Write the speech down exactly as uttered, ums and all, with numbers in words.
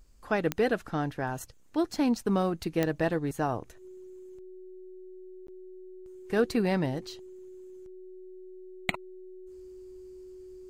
quite a bit of contrast, we'll change the mode to get a better result. Go to Image,